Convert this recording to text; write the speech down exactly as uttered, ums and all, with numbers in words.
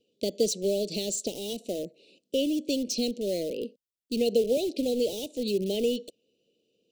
that this world has to offer. Anything temporary. You know, the world can only offer you money,